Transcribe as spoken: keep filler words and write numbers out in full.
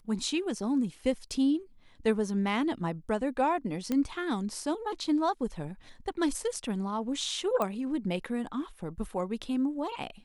When she was only fifteen, there was a man at my brother Gardner's in town so much in love with her that my sister-in-law was sure he would make her an offer before we came away.